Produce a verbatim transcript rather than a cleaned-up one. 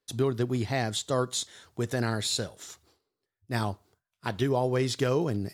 responsibility that we have starts within ourselves. Now, I do always go and